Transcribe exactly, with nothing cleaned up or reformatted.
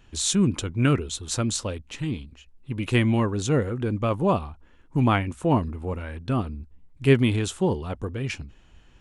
He soon took notice of some slight change. He became more reserved, and Bavois, whom I informed of what I had done, gave me his full approbation.